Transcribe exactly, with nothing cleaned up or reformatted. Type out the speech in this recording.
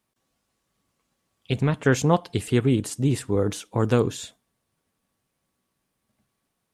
It matters not if he reads these words or those.